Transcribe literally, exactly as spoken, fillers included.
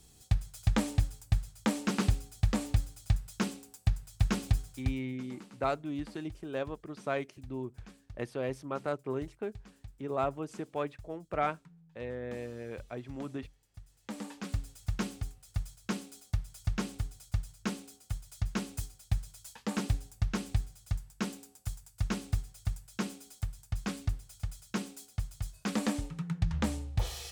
E dado isso, ele te leva para o site do S O S Mata Atlântica e lá você pode comprar é, as mudas.